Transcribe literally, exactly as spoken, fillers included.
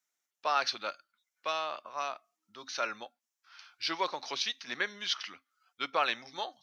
Paradoxalement, je vois qu'en CrossFit, les mêmes muscles, de par les mouvements,